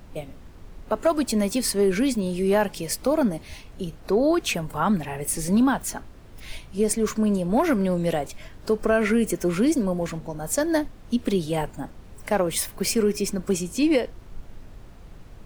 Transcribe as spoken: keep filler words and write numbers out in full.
Попробуйте найти в своей жизни ее яркие стороны и то, чем вам нравится заниматься. Если уж мы не можем не умирать, то прожить эту жизнь мы можем полноценно и приятно. Короче, сфокусируйтесь на позитиве.